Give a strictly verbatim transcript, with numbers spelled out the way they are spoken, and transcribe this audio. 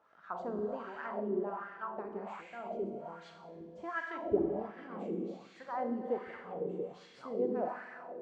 好像例如案例让让大家学到一些什么东西。其实它最表面的学习，这个案例最表面的学习，因为它有